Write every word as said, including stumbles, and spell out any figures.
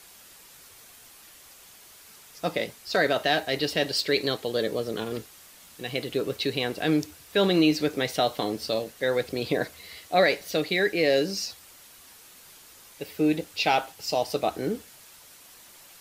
Okay, sorry about that. I just had to straighten out the lid. It wasn't on, and I had to do it with two hands. I'm filming these with my cell phone, so bear with me here. All right, so here is the food chop salsa button.